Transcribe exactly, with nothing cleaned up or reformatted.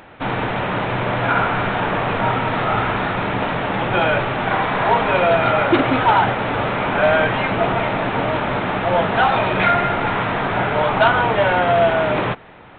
我当我当呃